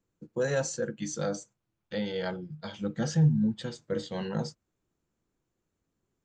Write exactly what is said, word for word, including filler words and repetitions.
Puede hacer quizás eh, al- a lo que hacen muchas personas